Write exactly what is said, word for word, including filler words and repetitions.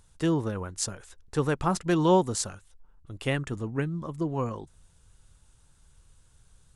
Till they went south, till they passed below the south, and came to the rim of the world.